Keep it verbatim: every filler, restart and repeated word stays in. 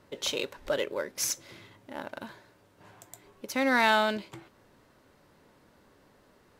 shape, but it works. Uh, you turn around,